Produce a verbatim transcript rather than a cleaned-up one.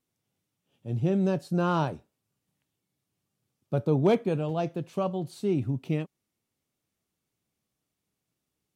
and him that's nigh. But the wicked are like the troubled sea, who can't